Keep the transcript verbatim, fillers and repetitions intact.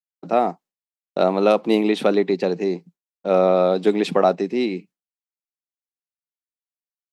था। अ, मतलब अपनी इंग्लिश वाली टीचर थी, अ, जो इंग्लिश पढ़ाती थी।